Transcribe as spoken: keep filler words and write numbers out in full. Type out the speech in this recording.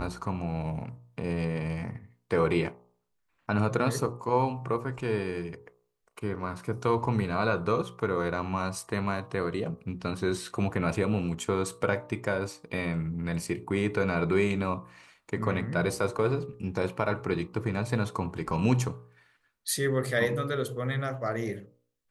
más como eh, teoría. A nosotros nos Ok. tocó un profe que, que más que todo combinaba las dos, pero era más tema de teoría. Entonces, como que no hacíamos muchas prácticas en el circuito, en Arduino, que conectar Mm. estas cosas. Entonces, para el proyecto final se nos complicó mucho. Sí, porque ahí es donde los ponen a parir.